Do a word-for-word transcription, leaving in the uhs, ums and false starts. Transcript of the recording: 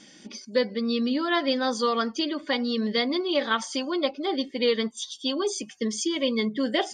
Deg sbab n yimyura d yinaẓuren, tilufa n yimdanen, iɣersiwen akken ad ifriren tektiwin seg temsirin n tudert